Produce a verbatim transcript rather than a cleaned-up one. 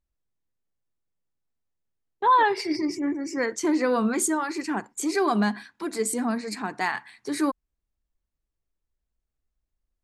啊，是是是是是，确实，我们西红柿炒，其实我们不止西红柿炒蛋，就是